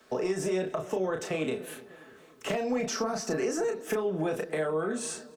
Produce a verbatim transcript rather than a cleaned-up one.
Is it authoritative? Can we trust it? Isn't it filled with errors?